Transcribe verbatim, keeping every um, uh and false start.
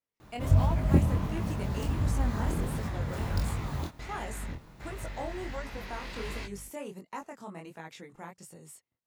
And it's all priced at fifty to eighty percent less than similar brands. Plus, Quint's only works with factories that use safe and ethical manufacturing practices.